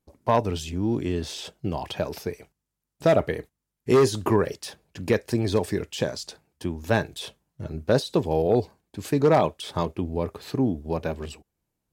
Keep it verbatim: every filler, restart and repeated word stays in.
bothers you is not healthy. Therapy is great to get things off your chest, to vent, and best of all, to figure out how to work through whatever's